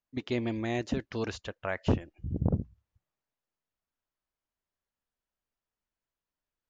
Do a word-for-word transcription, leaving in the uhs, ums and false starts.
became a major tourist attraction.